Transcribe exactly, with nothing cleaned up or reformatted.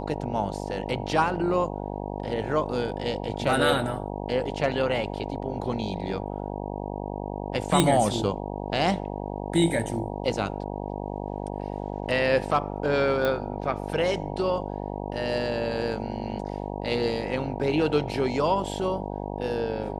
Pocket Monster è giallo e, ro- e, e c'ha banana le, e, e c'ha le orecchie tipo un coniglio, è famoso. Pikachu. Eh? Pikachu. Esatto. Eh, fa, eh, fa freddo, eh, è, è un periodo gioioso, eh,